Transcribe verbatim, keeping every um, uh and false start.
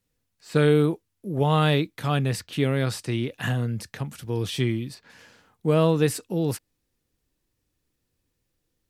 So why kindness, curiosity, and comfortable shoes? Well, this all